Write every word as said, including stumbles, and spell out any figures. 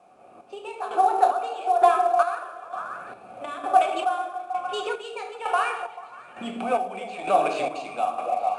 今天早上我怎么跟你说的啊？拿过来皮包，你就别想听这玩意儿。你不要无理取闹了，行不行啊？